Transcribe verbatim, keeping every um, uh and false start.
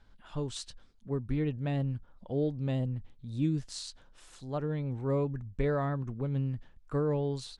host were bearded men, old men, youths, fluttering robed, bare-armed women, girls,